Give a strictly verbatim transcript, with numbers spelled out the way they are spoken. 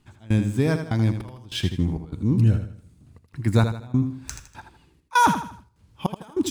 eine sehr lange Pause schicken wollten, ja. gesagt haben, ah, heute Abend